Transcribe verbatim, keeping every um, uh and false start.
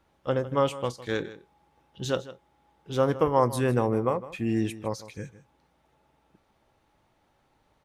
Honnêtement, je pense que j'a- j'en ai pas vendu énormément, puis je pense que